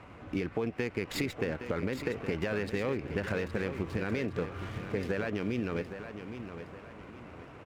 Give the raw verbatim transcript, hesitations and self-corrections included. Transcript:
Y el puente que existe actualmente, que ya desde hoy deja de estar en funcionamiento, que es del año mil novecientos